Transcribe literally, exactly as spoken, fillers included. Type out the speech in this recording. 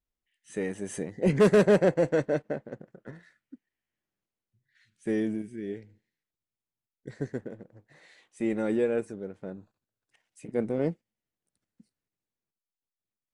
Sí, sí, sí. Sí, sí, sí. Sí, no, yo era súper fan. Sí, cuéntame.